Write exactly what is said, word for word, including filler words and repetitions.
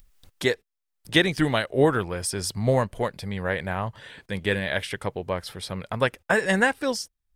get getting through my order list is more important to me right now than getting an extra couple bucks for some. I'm like, I, and that feels